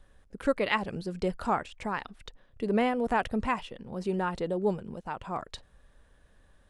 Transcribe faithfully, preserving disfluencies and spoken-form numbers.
The crooked atoms of Descartes triumphed. To the man without compassion was united a woman without heart.